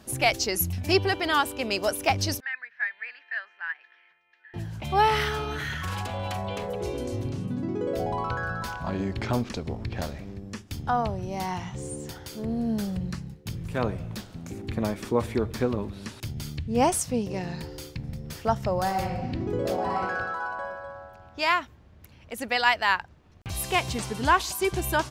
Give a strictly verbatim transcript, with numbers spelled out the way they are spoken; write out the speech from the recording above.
Skechers. People have been asking me what Skechers memory foam really feels like. Well... Are you comfortable, Kelly? Oh, yes. Mm. Kelly, can I fluff your pillows? Yes, Vigo. Fluff away. away. Yeah, it's a bit like that. Skechers with lush, super soft